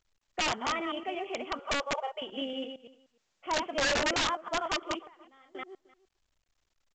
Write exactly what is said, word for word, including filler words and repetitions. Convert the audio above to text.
ก่อนหน้านี้ก็ยังเห็นทำตัวปกติดีใครจะไปรู้ล่ะว่าเขาคิดแบบนั้นนะ